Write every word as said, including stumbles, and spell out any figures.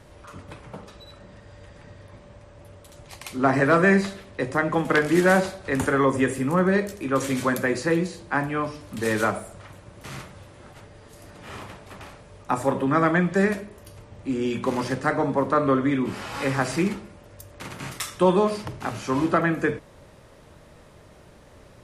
Las edades están comprendidas entre los diecinueve y los cincuenta y seis años de edad. Afortunadamente, y como se está comportando el virus es así, todos, absolutamente